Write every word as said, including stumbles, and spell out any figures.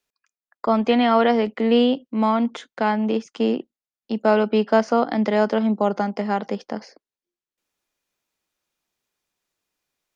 Contiene obras de Klee, Munch, Kandinsky y Pablo Picasso, entre otros importantes artistas.